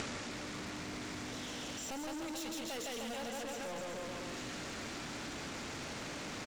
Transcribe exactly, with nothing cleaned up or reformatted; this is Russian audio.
Самый лучший китайский мотоцикл.